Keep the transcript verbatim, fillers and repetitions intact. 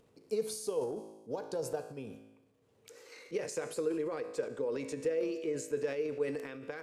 If so, what does that mean? Yes, absolutely right, uh, Goli. Today is the day when ambassadors